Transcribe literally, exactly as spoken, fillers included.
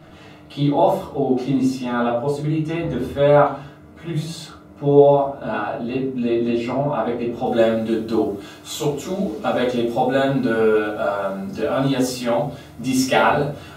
qui offre aux cliniciens la possibilité de faire plus pour euh, les, les, les gens avec des problèmes de dos, surtout avec les problèmes de, euh, de herniation discale.